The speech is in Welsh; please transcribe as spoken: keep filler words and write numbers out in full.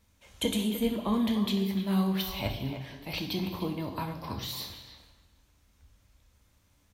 Dydy hi ddim ond yn dydd Mawrth heddiw, felly dim cwyno ar y cwrs.